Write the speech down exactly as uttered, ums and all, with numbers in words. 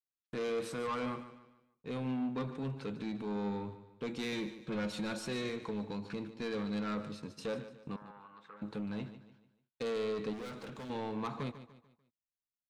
Eso igual es un buen punto, tipo, creo que relacionarse como con gente de manera presencial, no, no solamente online, eh, te ayuda a estar como más conectado